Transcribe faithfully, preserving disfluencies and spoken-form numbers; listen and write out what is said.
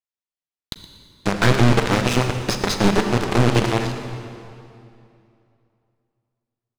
Bei einigen Bereichen ist das Niveau noch ungerecht.